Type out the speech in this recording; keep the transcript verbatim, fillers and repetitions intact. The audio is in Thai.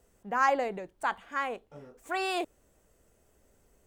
ได้เลยเดี๋ยวจัดให้ฟรี